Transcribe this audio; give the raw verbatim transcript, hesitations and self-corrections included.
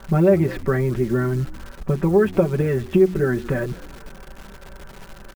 My leg is sprained, he groaned. But the worst of it is, Jupiter is dead.